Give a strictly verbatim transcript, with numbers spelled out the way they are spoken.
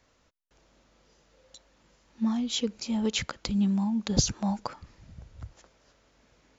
мальчик девочка ты не мог да смог